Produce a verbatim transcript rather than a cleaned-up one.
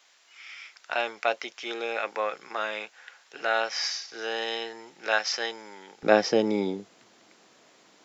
I'm particular about my lasagne.